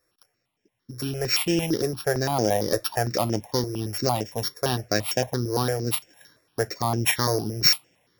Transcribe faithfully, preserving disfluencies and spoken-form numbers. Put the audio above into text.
The Machine Infernale attempt on Napoleon's life was planned by second Royalist Bretton Jones.